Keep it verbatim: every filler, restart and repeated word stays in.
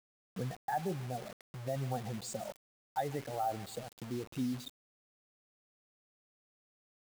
When Abimelech then went himself, Isaac allowed himself to be appeased.